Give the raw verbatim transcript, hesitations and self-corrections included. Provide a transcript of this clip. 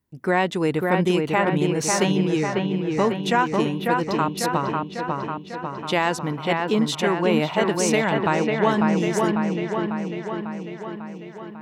Graduated, graduated from the Academy in the same year, year, both jockeying for the top spot. spot. spot. Jasmine had Jasmine inched her way ahead of Saren by one measly